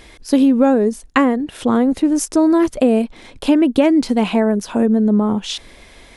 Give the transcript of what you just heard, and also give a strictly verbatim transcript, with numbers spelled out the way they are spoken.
So he rose and, flying through the still night air, came again to the heron's home in the marsh.